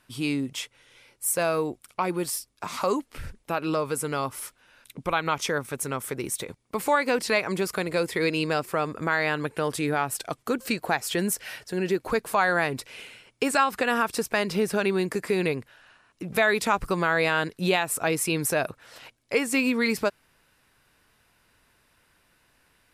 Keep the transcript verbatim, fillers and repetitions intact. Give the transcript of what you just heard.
huge. So I would hope that love is enough, but I'm not sure if it's enough for these two. Before I go today, I'm just going to go through an email from Marianne McNulty who asked a good few questions. So I'm going to do a quick fire round. Is Alf going to have to spend his honeymoon cocooning? Very topical, Marianne. Yes, I assume so. Is he really supposed